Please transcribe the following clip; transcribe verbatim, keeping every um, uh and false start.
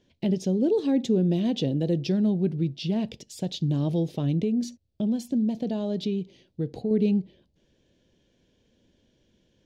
And it's a little hard to imagine that a journal would reject such novel findings unless the methodology, reporting,